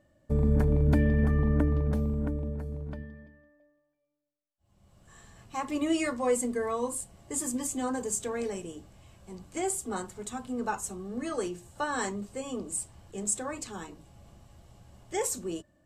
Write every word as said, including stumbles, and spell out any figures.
Happy New Year, boys and girls. This is Miss Nona, the Story Lady. And this month we're talking about some really fun things in story time. This week